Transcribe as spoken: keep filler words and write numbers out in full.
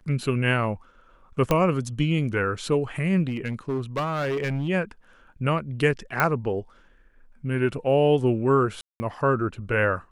And so now, the thought of its being there, so handy and close by, and yet not get-atable, made it all the worse and the harder to bear.